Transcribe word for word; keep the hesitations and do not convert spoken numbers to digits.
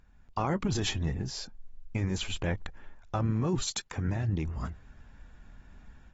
Our position is, in this respect, a most commanding one.